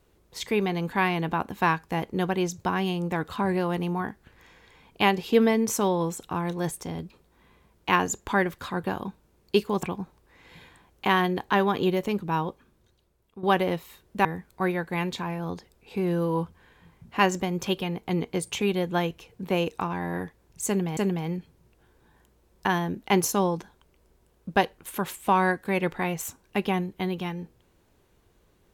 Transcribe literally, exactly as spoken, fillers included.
screaming and crying about the fact that nobody's buying their cargo anymore. And human souls are listed as part of cargo, equal to. And I want you to think about, what if that or your grandchild who has been taken and is treated like they are cinnamon, cinnamon, um, and sold, but for far greater price again and again.